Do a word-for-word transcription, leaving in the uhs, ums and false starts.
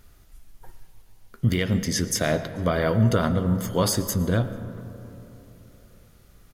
Während dieser Zeit war er unter anderem Vorsitzender